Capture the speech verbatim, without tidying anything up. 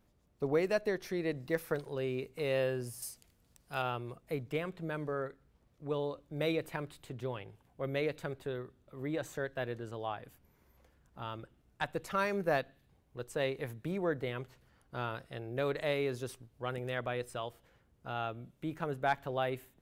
The way that they're treated differently is um, a damped member will, may attempt to join or may attempt to reassert that it is alive. Um, at the time that, let's say, if B were damped uh, and node A is just running there by itself, um, B comes back to life,